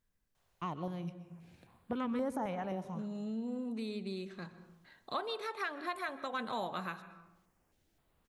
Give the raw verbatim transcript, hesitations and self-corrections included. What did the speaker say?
อ่านเลยแล้วเราไม่ได้ใส่อะไรค่ะอืมดีดีค่ะอ๋อนี่ถ้าทางถ้าทางตะวันออกอะค่ะ